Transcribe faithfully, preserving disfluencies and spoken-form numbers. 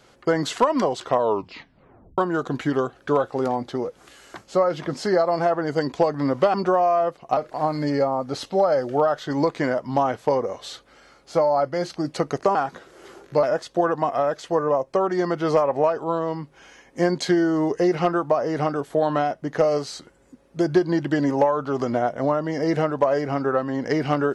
things from those cards from your computer directly onto it. So as you can see, I don't have anything plugged in the back drive. I, on the uh, display, we're actually looking at my photos. So I basically took a thumbtack, but I exported, my, I exported about thirty images out of Lightroom into eight hundred by eight hundred format because they didn't need to be any larger than that. And when I mean eight hundred by eight hundred, I mean eight hundred